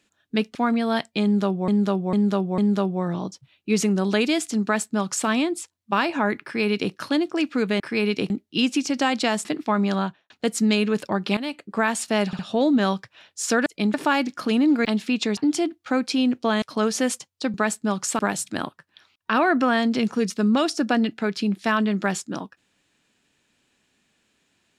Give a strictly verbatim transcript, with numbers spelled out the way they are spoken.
make formula in the, wor- in, the wor- in, the wor- in the world. Using the latest in breast milk science, ByHeart created a clinically proven, created an easy-to-digest infant formula that's made with organic, grass-fed whole milk, certified clean ingredients, and features patented protein blend closest to breast milk. Breast milk. Our blend includes the most abundant protein found in breast milk.